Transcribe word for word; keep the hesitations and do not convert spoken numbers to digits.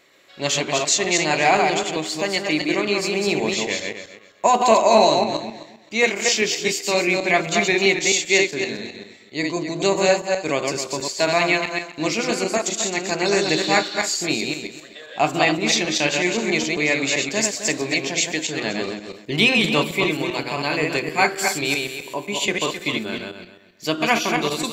Nasze patrzenie na realność powstania tej broni zmieniło się. Oto on! Pierwszy w historii prawdziwy miecz świetlny. Jego budowę, proces powstawania możemy zobaczyć na kanale The Hacksmith, a w najbliższym czasie również pojawi się test tego miecza świetlnego. Link do filmu na kanale The Hacksmith w opisie pod filmem. Zapraszam do